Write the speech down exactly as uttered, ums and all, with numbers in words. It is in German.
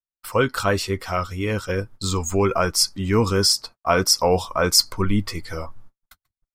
erfolgreiche Karriere sowohl als Jurist als auch als Politiker.